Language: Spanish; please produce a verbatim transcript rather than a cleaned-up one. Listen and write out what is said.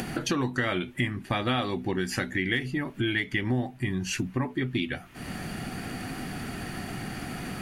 El muchacho local, enfadado por el sacrilegio, le quemó en su propia pira.